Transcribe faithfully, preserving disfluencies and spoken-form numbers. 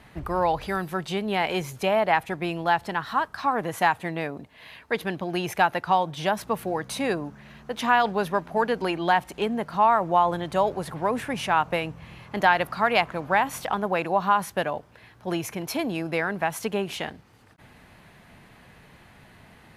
A girl here in Virginia is dead after being left in a hot car this afternoon. Richmond police got the call just before two. The child was reportedly left in the car while an adult was grocery shopping and died of cardiac arrest on the way to a hospital. Police continue their investigation.